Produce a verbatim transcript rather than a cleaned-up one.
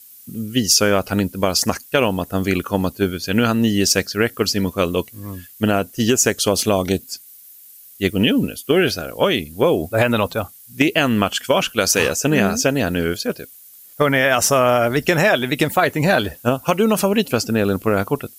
visar ju att han inte bara snackar om att han vill komma till U F C. Nu är han nio sex record, Simon Sköld, och mm. men när tio sex har slagit Diego Nunes, då är det så här, oj, wow. Det händer något, ja. Det är en match kvar skulle jag säga, sen är, mm. jag, sen är han i U F C typ. Hörrni, alltså vilken helg, vilken fighting-helg. Ja. Har du någon favorit förresten, Elin, på det här kortet?